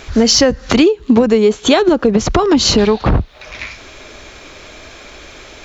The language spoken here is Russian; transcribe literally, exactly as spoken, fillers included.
На счет три буду есть яблоко без помощи рук.